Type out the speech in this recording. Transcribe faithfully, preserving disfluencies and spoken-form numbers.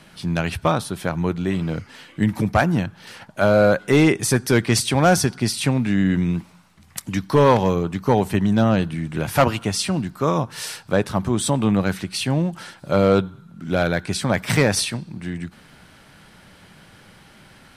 qui n'arrive pas à se faire modeler une, une compagne. Euh, et cette question-là, cette question du, du corps, euh, du corps au féminin et du, de la fabrication du corps va être un peu au centre de nos réflexions. Euh, la, la question de la création du, du